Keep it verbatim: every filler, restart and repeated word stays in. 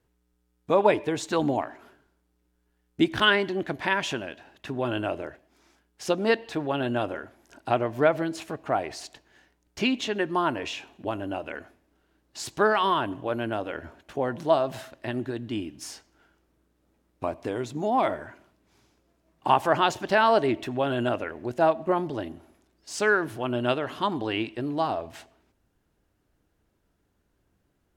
But wait, there's still more. Be kind and compassionate to one another. Submit to one another out of reverence for Christ. Teach and admonish one another. Spur on one another toward love and good deeds. But there's more. Offer hospitality to one another without grumbling. Serve one another humbly in love.